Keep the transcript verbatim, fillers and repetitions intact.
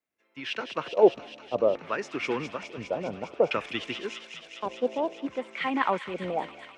Die Stadt wacht auf, aber weißt du schon, was in deiner Nachbarschaft wichtig ist? Ab sofort gibt es keine Ausreden mehr.